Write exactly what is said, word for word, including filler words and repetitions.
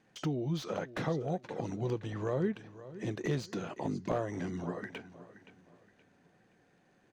Stores are Co-op on Willoughby Road and Asda on Barringham Road.